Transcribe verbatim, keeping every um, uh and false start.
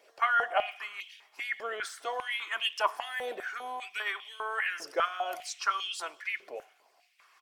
part of the Hebrew story, and it defined who they were as God's chosen people.